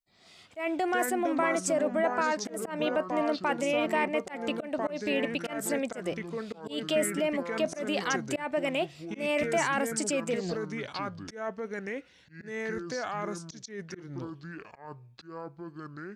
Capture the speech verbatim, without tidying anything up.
രണ്ടു മാസം മുമ്പാണ് ചെറുപുഴ പാലത്തിന് സമീപത്തു നിന്നും പതിനേഴുകാരനെ തട്ടിക്കൊണ്ടുപോയി പീഡിപ്പിക്കാൻ ശ്രമിച്ചത്. ഈ കേസിലെ മുഖ്യപ്രതി അധ്യാപകനെ നേരത്തെ അറസ്റ്റ് ചെയ്തിരുന്നു. അധ്യാപകനെ നേരത്തെ അറസ്റ്റ് ചെയ്തിരുന്നു.